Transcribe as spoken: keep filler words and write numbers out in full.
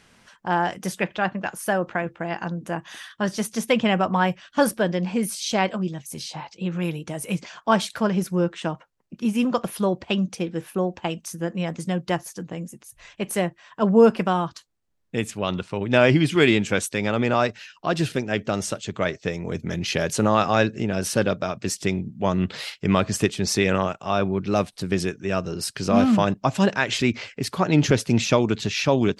uh, descriptor. I think that's so appropriate. And uh, I was just, just thinking about my husband and his shed. Oh, he loves his shed. He really does. It's, oh, I should call it his workshop. He's even got the floor painted with floor paint so that, you know, there's no dust and things. It's it's a, a work of art. It's wonderful. No, he was really interesting. And I mean, I, I just think they've done such a great thing with men's sheds. And I, I, you know, I said about visiting one in my constituency, and I, I would love to visit the others, because mm. I find, I find it actually, it's quite an interesting shoulder to shoulder